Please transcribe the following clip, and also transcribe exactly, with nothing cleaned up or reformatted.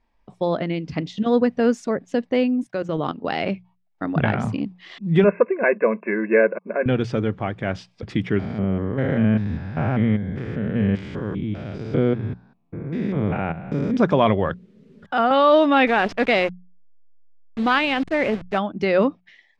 thoughtful and intentional with those sorts of things goes a long way from what yeah. I've seen. You know, something I don't do yet, I notice other podcast teachers it's like a lot of work. Oh my gosh. Okay. My answer is don't do.